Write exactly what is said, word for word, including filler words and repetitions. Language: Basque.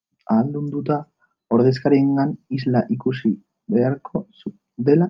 Ahaldunduta, ordezkariengan isla ikusi beharko dela